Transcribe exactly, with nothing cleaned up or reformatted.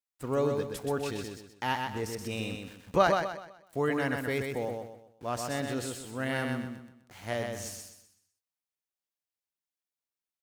throw the torches at this game. But forty-niner faithful, Los Angeles Ram heads